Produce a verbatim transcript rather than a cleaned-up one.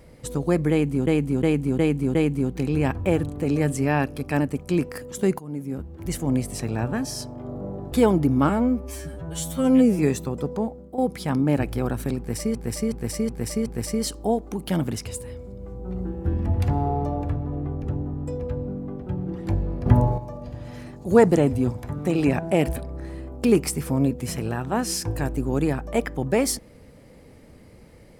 στο web radio, radio, radio, radio, radio.r.gr και κάνετε κλικ στο εικονίδιο της Φωνής της Ελλάδας και on demand στον ίδιο ιστότοπο, όποια μέρα και ώρα θέλετε εσείς, εσείς, εσείς, εσείς, εσείς, όπου και αν βρίσκεστε. webradio.r. Κλικ στη Φωνή της Ελλάδας, κατηγορία εκπομπές